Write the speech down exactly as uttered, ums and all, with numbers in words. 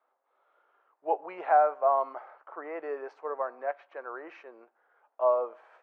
what we have um, created is sort of our next generation of